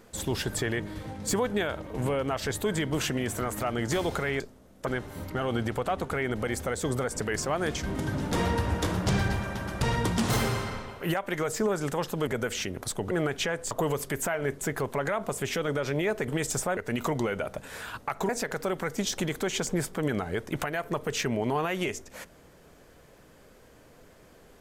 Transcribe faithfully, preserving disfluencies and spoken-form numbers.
Слушатели, сегодня в нашей студии бывший министр иностранных дел Украины, народный депутат Украины Борис Тарасюк. Здравствуйте, Борис Иванович. Я пригласил вас для того, чтобы годовщине, поскольку начать такой вот специальный цикл программ, посвященных даже не этой, вместе с вами, это не круглая дата, а круглая, о которой практически никто сейчас не вспоминает, и понятно почему, но она есть.